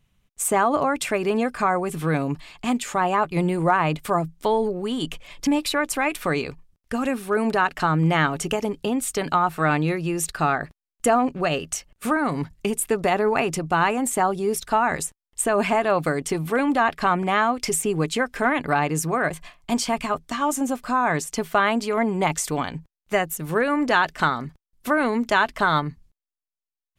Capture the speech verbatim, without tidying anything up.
Sell or trade in your car with Vroom and try out your new ride for a full week to make sure it's right for you. Go to vroom dot com now to get an instant offer on your used car. Don't wait. Vroom, it's the better way to buy and sell used cars. So head over to vroom dot com now to see what your current ride is worth and check out thousands of cars to find your next one. That's vroom dot com. vroom dot com.